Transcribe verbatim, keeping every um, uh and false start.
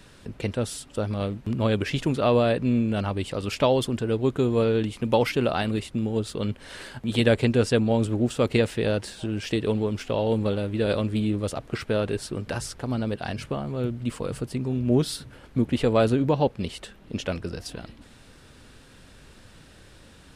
Kennt das, sag ich mal, neue Beschichtungsarbeiten, dann habe ich also Staus unter der Brücke, weil ich eine Baustelle einrichten muss und jeder kennt das, der morgens Berufsverkehr fährt, steht irgendwo im Stau, weil da wieder irgendwie was abgesperrt ist und das kann man damit einsparen, weil die Feuerverzinkung muss möglicherweise überhaupt nicht instand gesetzt werden.